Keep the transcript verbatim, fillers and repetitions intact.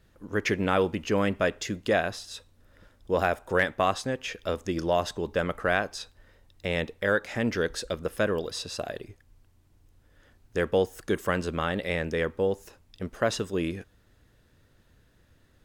Richard and I will be joined by two guests. We'll have Grant Bosnich of the Law School Democrats and Eric Hendricks of the Federalist Society. They're both good friends of mine, and they are both impressively